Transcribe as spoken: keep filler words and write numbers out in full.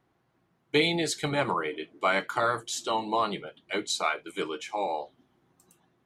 Bain is commemorated by a carved stone monument outside the village hall.